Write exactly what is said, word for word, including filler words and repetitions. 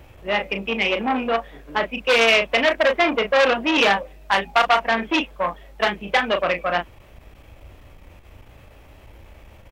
de Argentina y el mundo, así que tener presente todos los días al Papa Francisco transitando por el corazón